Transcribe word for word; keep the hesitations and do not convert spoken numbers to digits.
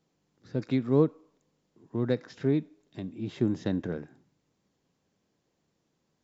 Circuit Road, Rodyk Street and Yishun Central.